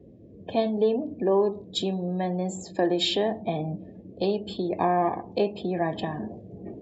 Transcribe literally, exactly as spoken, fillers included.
Ken Lim, Low Jimenez Felicia, and A P R A P Rajah.